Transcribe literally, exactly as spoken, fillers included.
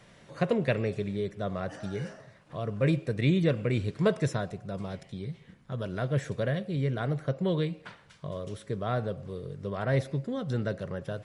ख़त्म करने के लिए इक़दाम किए और बड़ी तदरीज और बड़ी हिकमत के साथ इक़दाम किए। अब अल्लाह का शुक्र है कि ये लानत ख़त्म हो गई और उसके बाद अब दोबारा इसको क्यों आप ज़िंदा करना चाहते हैं?